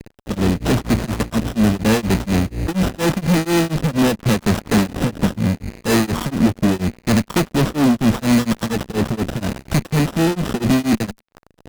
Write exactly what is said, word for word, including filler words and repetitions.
the fifty absolute verdict is like if you really have no purpose, don't touch that one. They will hunt with you. With a quick whistle, you can send them out there to attack. Potentially, so you need